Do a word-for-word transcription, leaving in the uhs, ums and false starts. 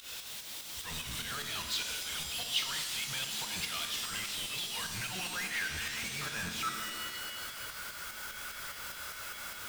From the very outset, the compulsory female franchise produced little or no elation, even in certain...